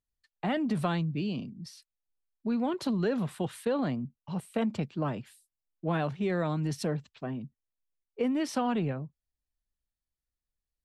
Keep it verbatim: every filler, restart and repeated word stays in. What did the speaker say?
and divine beings. We want to live a fulfilling, authentic life while here on this earth plane. In this audio,